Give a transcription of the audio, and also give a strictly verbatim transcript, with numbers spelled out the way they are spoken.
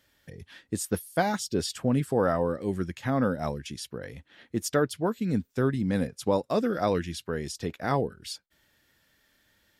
It's the fastest twenty-four hour over-the-counter allergy spray. It starts working in thirty minutes, while other allergy sprays take hours.